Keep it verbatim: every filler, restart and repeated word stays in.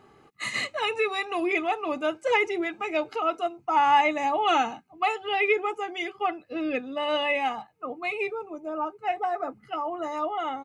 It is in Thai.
ทั้งชีวิตหนูคิดว่าหนูจะใช้ชีวิตไปกับเขาจนตายแล้วอะ ไม่เคยคิดว่าจะมีคนอื่นเลยอะ หนูไม่คิดว่าหนูจะรักใครได้แบบเขาแล้วอะ